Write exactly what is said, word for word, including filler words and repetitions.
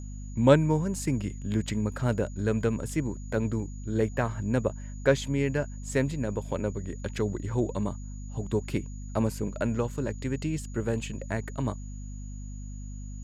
ꯃꯟꯃꯣꯍꯟ ꯁꯤꯡꯍꯒꯤ ꯂꯨꯆꯤꯡ ꯃꯈꯥꯗ ꯂꯝꯗꯝ ꯑꯁꯤꯕꯨ ꯇꯪꯗꯨ ꯂꯩꯇꯥꯍꯟꯅꯕ ꯀꯁꯃꯤꯔꯗ ꯁꯦꯝꯖꯤꯟꯅꯕ ꯍꯣꯠꯅꯕꯒꯤ ꯑꯆꯧꯕ ꯏꯍꯧ ꯑꯃ ꯍꯧꯗꯣꯛꯈꯤ ꯑꯃꯁꯨꯡ ꯑꯟꯂꯣꯐꯨꯜ ꯑꯦꯛꯇꯤꯚꯤꯇꯤꯁ ꯄ꯭ꯔꯤꯚꯦꯟꯁꯟ ꯑꯦꯛ ꯑꯃ